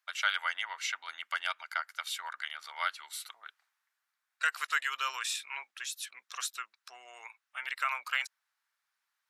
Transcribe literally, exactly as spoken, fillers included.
В начале войны вообще было непонятно, как это все организовать и устроить. Как в итоге удалось? Ну, то есть просто по американо-украинскому